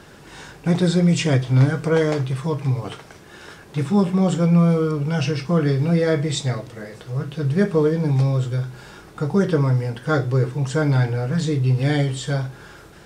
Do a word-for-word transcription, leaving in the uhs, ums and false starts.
Ну, это замечательно. Я про дефолт мозга. Дефолт мозга, ну, в нашей школе, ну, я объяснял про это. Вот две половины мозга в какой-то момент как бы функционально разъединяются,